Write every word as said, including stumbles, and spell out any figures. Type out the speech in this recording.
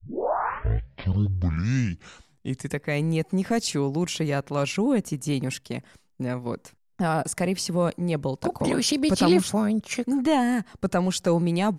Рублей. И ты такая: нет, не хочу, лучше я отложу эти денежки. Вот. А, скорее всего, не было такого. Куплю себе потому телефончик. Что, да, потому что у меня